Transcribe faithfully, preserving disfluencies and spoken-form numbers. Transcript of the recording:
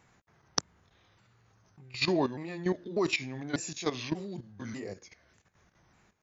Джой, у меня не очень, у меня сейчас живут, блядь.